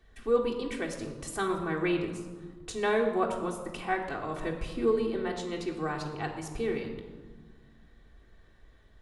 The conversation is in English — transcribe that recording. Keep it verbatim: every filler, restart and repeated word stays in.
It will be interesting to some of my readers to know what was the character of her purely imaginative writing at this period.